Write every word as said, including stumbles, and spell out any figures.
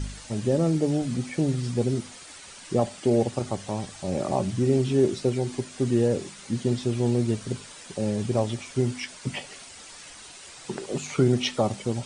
Yani genelde bu bütün dizilerin yaptığı ortak hata. Yani abi birinci sezon tuttu diye ikinci sezonunu getirip e, birazcık suyunu çık suyunu çıkartıyorlar.